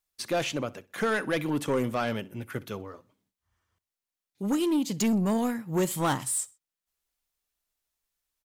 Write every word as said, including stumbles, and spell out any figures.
discussion about the current regulatory environment in the crypto world. We need to do more with less.